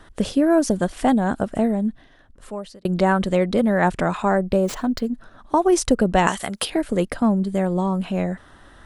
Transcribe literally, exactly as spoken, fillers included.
The heroes of the Fena of Erin, before sitting down to their dinner after a hard day's hunting, always took a bath and carefully combed their long hair.